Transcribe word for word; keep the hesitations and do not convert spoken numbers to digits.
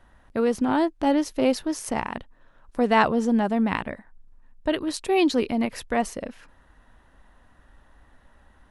It was not that his face was sad, for that was another matter, but it was strangely inexpressive.